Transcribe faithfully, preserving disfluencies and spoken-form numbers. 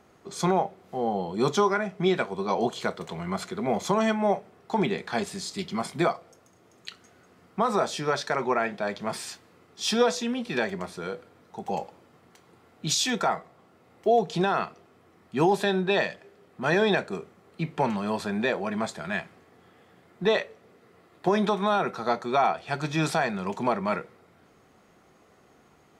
その予兆がね見えたことが大きかったと思いますけども、その辺も込みで解説していきます。ではまずは週足からご覧いただきます。週足見ていただけます？ここいっしゅうかん大きな陽線で迷いなくいっぽんの陽線で終わりましたよね。でポイントとなる価格がひゃくじゅうさんえんのろくまるまる、